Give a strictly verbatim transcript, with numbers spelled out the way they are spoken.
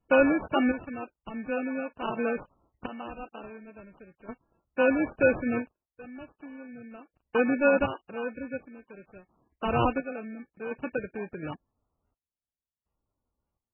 Police commissioner Antonio Carlos സമാറ പറയുന്നതനുസരിച്ച് police സ്റ്റേഷനിൽ M S ടിയിൽ നിന്ന് ഒലിവേറ റോഡ്രിഗസിനെ കുറിച്ച് പരാതികളൊന്നും രേഖപ്പെടുത്തിയിട്ടില്ല.